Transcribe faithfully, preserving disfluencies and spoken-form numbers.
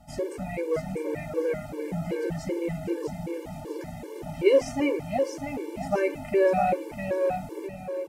Yes, thing, yes, thing. It's like, uh, like uh,